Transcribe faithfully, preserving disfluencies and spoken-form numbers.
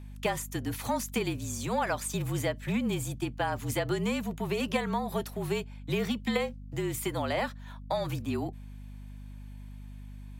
podcast de France Télévisions. Alors s'il vous a plu, n'hésitez pas à vous abonner. Vous pouvez également retrouver les replays de C'est dans l'air en vidéo